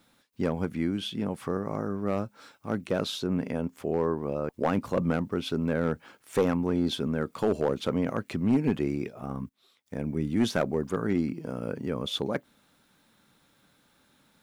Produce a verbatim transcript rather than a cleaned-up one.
you know, have used, you know, for our uh, our guests and, and for uh, wine club members and their families and their cohorts. I mean, our community, um, and we use that word very, uh, you know, select.